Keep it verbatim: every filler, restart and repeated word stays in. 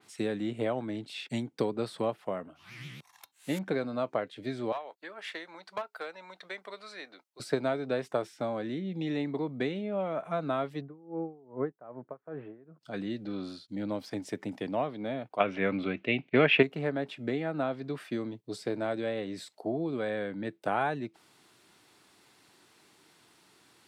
ser ali realmente em toda a sua forma. Entrando na parte visual, eu achei muito bacana e muito bem produzido. O cenário da estação ali me lembrou bem a, a nave do Oitavo Passageiro, ali dos mil novecentos e setenta e nove, né? Quase anos oitenta. Eu achei que remete bem à nave do filme. O cenário é escuro, é metálico.